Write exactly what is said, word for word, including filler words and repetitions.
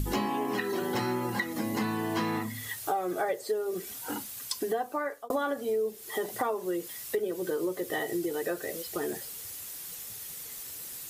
Um, alright, so that part, a lot of you have probably been able to look at that and be like, okay, he's playing this.